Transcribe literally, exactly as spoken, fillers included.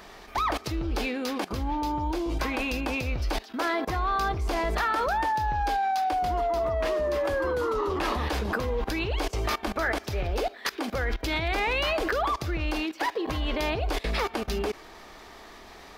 To you, Gulpreet, my dog says ah woo. Gulpreet, birthday, birthday, Gulpreet, happy B-Day, happy B-Day.